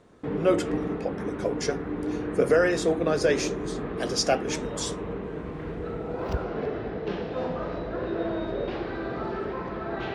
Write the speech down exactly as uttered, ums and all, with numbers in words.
Notable in popular culture for various organisations and establishments.